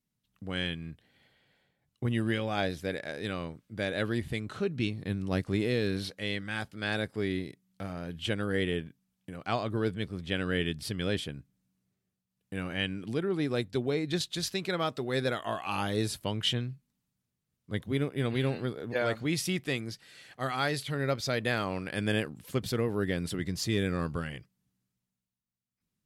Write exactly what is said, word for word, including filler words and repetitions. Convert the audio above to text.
when when you realize that, you know, that everything could be and likely is a mathematically uh, generated, you know, algorithmically generated simulation. You know, and literally, like, the way, just just thinking about the way that our eyes function, like, we don't, you know, we don't really, yeah. like, we see things, our eyes turn it upside down, and then it flips it over again so we can see it in our brain.